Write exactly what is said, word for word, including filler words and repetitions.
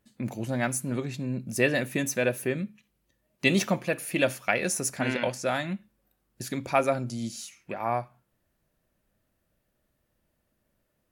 im Großen und Ganzen wirklich ein sehr, sehr empfehlenswerter Film, der nicht komplett fehlerfrei ist, das kann mhm. ich auch sagen. Es gibt ein paar Sachen, die ich, ja,